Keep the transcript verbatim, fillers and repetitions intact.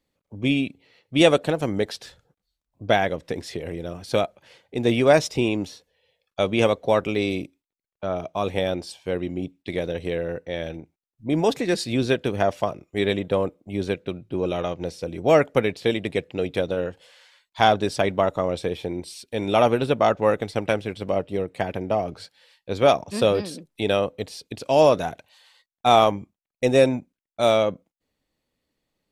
we we have a kind of a mixed bag of things here, you know. So in the U S teams, uh, we have a quarterly uh, all hands where we meet together here, and we mostly just use it to have fun. We really don't use it to do a lot of necessarily work, but it's really to get to know each other, have these sidebar conversations. And a lot of it is about work, and sometimes it's about your cat and dogs as well. Mm-hmm. So it's, you know, it's it's all of that. Um, and then uh,